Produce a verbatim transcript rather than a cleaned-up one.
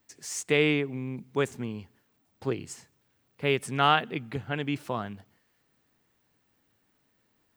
Stay with me, please. Okay, it's not going to be fun.